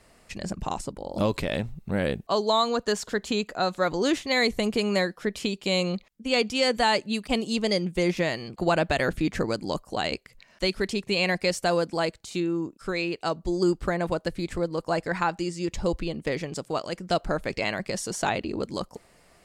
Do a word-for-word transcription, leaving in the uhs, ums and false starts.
isn't possible. Okay, right. Along with this critique of revolutionary thinking, they're critiquing the idea that you can even envision what a better future would look like. They critique the anarchists that would like to create a blueprint of what the future would look like or have these utopian visions of what like the perfect anarchist society would look like.